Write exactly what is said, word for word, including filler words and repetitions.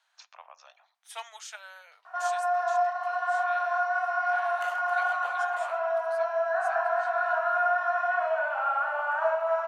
wprowadzeniu. Co muszę przyznać, to to, że prawo należy przyjąć za to, że